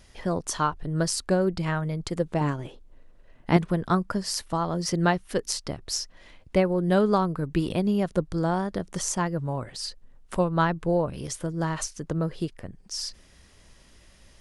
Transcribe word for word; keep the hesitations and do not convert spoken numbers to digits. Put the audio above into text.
hilltop and must go down into the valley. And when Uncas follows in my footsteps, there will no longer be any of the blood of the Sagamores, for my boy is the last of the Mohicans."